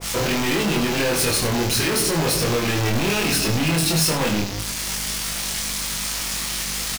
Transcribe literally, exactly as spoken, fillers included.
Примирение является основным средством восстановления мира и стабильности в Сомали.